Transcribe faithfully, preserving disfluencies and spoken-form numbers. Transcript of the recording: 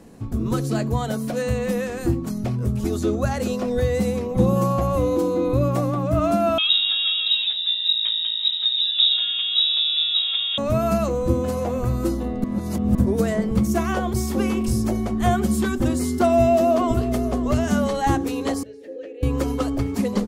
Much like one affair kills a wedding ring. Whoa. Whoa. When time speaks and truth is told, well, happiness is fleeting, but can